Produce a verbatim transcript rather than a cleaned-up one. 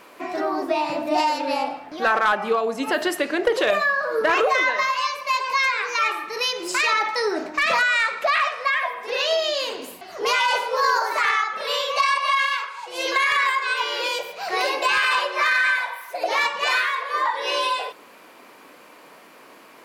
La radio auziți aceste cântece? Dar unde? La Strips și atât. La caz la Strips. Mi-ai spus aprinde-te și m-am prins. Când te-ai dat, eu te-am oprit.